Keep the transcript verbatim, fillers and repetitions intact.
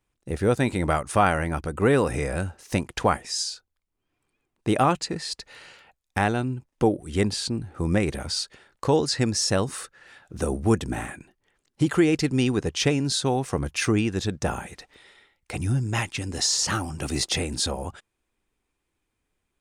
If you're thinking about firing up a grill here, think twice. The artist Allan Bo Jensen, who made us, calls himself the Woodman. He created me with a chainsaw from a tree that had died. Can you imagine the sound of his chainsaw?